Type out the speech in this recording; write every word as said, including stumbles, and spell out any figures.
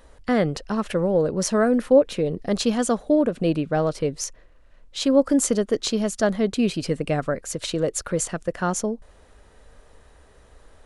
And, after all, it was her own fortune, and she has a horde of needy relatives. She will consider that she has done her duty to the Gavericks if she lets Chris have the castle.